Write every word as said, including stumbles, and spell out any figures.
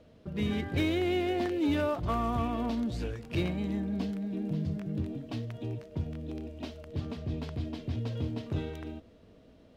Be in your arms again.